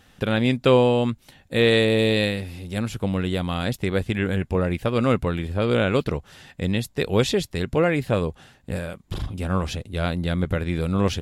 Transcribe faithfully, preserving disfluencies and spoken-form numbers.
Entrenamiento, eh, ya no sé cómo le llama a este, iba a decir el polarizado, no, el polarizado era el otro. En este, o es este, el polarizado, eh, ya no lo sé, ya, ya me he perdido, no lo sé.